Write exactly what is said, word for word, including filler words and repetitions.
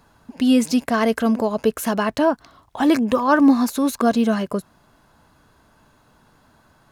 PhD कार्यक्रमको अपेक्षाबाट अलिक डर महसुस गरिरहेको छु।